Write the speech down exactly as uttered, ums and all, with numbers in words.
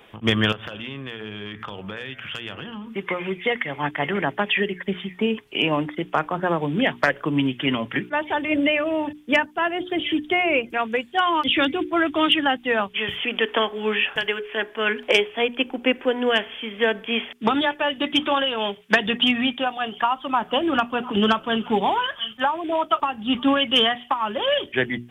Mais, mais la Saline, euh, Corbeil, tout ça, il n'y a rien. Hein. C'est pour vous dire qu'un cadeau n'a pas toujours d'électricité et on ne sait pas quand ça va revenir. Pas de communiquer non plus. La Saline Léo, il n'y a pas d'électricité. C'est embêtant. Je suis un tout pour le congélateur. Je suis de Temps-Rouge, à des Hauts-de-Saint-Paul. Et ça a été coupé pour nous à six heures dix. Bon, m'y appelle depuis ton Léon. Ben, depuis huit heures moins le quart ce matin, nous n'avons pas le courant. Hein. Là, on n'entend pas du tout E D F parler. J'habite